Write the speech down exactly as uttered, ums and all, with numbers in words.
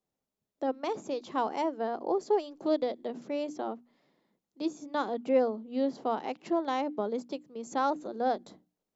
The message, however, also included the phrase of "This is not a drill" used for actual live ballistic missiles alert.